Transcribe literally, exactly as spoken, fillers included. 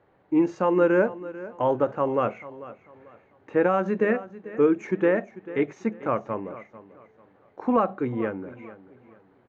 İnsanları aldatanlar, terazide, ölçüde eksik tartanlar, kul hakkı yiyenler,